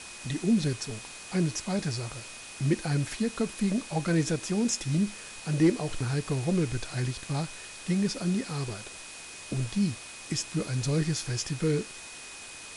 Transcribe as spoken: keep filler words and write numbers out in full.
Die Umsetzung, eine zweite Sache, mit einem vierköpfigen Organisationsteam, an dem auch eine Heike Rommel beteiligt war, ging es an die Arbeit. Und die ist für ein solches Festival